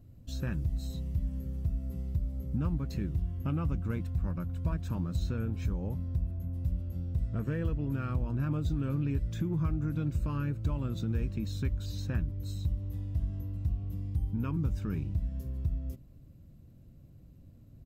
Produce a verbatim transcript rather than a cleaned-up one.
cents. Number two, another great product by Thomas Earnshaw. Available now on Amazon only at two hundred five dollars and eighty-six cents. Number three.